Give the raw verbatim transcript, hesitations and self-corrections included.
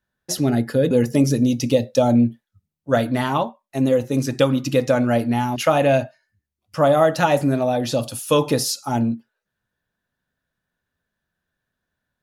when I could. There are things that need to get done right now, and there are things that don't need to get done right now. Try to prioritize and then allow yourself to focus on